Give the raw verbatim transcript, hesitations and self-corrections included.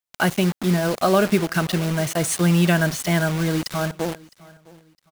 I think, you know, a lot of people come to me and they say, Selena, you don't understand, I'm really tired of all these